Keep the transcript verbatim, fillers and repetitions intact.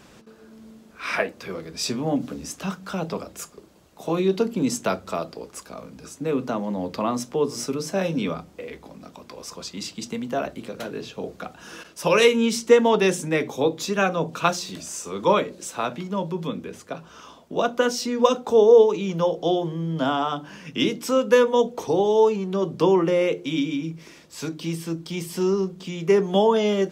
はい、というわけで四分音符にスタッカートがつく、こういう時にスタッカートを使うんですね。歌物をトランスポーズする際には、えー、こんなことを少し意識してみたらいかがでしょうか。それにしてもですね、こちらの歌詞すごい、サビの部分ですか。私は恋の女、いつでも恋の奴隷、好き好き好きで燃え